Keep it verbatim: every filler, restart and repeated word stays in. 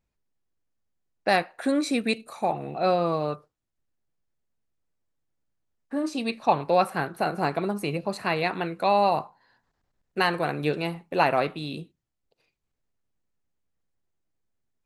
แต่ครึ่งชีวิตของเอ่อครึ่งชีวิตของตัวสารสารสารกัมมันตรังสีที่เขาใช้อะมันก็นานกว่านั้นเยอะไงเป็นหลายร้อยปี